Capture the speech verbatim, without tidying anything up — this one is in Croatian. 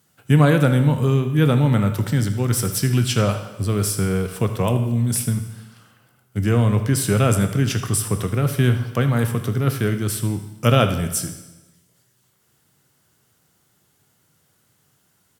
Ima jedan, jedan moment u knjizi Borisa Ciglića, zove se Fotoalbum, mislim, gdje on opisuje razne priče kroz fotografije, pa ima i fotografije gdje su radnici